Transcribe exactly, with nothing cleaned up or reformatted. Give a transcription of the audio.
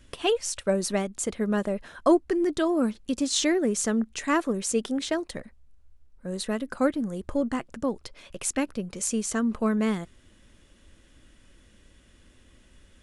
"Haste, Rose-Red," said her mother. "Open the door. It is surely some traveller seeking shelter." Rose-Red accordingly pulled back the bolt, expecting to see some poor man.